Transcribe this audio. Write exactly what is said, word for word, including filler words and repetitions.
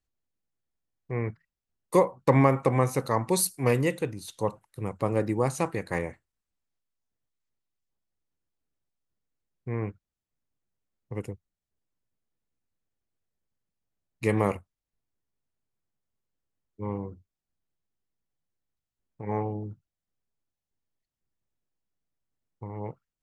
Hmm. Kok teman-teman sekampus mainnya ke Discord? Kenapa nggak di WhatsApp ya kayak? Hmm, apa tuh? Gamer. Hmm. Oh, oh.